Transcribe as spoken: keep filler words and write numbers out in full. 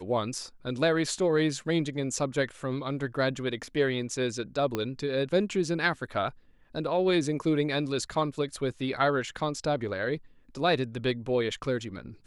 once, and Larry's stories, ranging in subject from undergraduate experiences at Dublin to adventures in Africa, and always including endless conflicts with the Irish constabulary, delighted the big boyish clergyman.